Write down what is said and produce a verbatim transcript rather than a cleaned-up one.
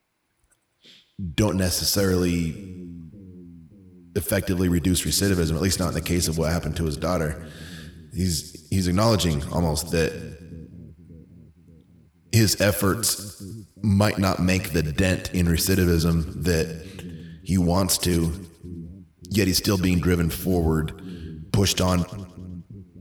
don't necessarily effectively reduce recidivism, at least not in the case of what happened to his daughter. He's he's acknowledging almost that his efforts might not make the dent in recidivism that he wants to, yet he's still being driven forward, pushed on